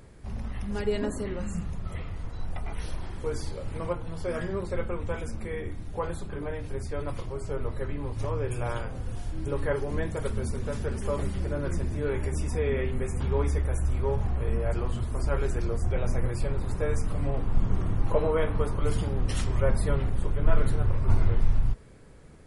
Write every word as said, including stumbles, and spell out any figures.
Mariana Selvas. Pues, no, no sé, a mí me gustaría preguntarles que, cuál es su primera impresión a propósito de lo que vimos, ¿no? De la, lo que argumenta el representante del Estado mexicano en el sentido de que sí se investigó y se castigó eh, a los responsables de los de las agresiones. ¿Ustedes cómo, cómo ven, pues, cuál es su, su reacción, su primera reacción a propósito de eso?